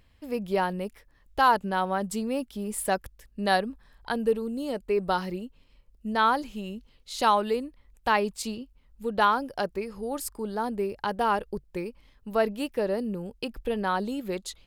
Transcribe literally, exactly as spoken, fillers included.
ਵਿਗਿਆਨਕ ਧਾਰਨਾਵਾਂ ਜਿਵੇਂ ਕਿ ਸਖ਼ਤ, ਨਰਮ, ਅੰਦਰੂਨੀ ਅਤੇ ਬਾਹਰੀ, ਨਾਲ ਹੀ ਸ਼ਾਓਲਿਨ, ਤਾਈ ਚੀ, ਵੁਡਾਂਗ ਅਤੇ ਹੋਰ ਸਕੂਲਾਂ ਦੇ ਅਧਾਰ ਉੱਤੇ ਵਰਗੀਕਰਨ ਨੂੰ ਇੱਕ ਪ੍ਰਣਾਲੀ ਵਿੱਚ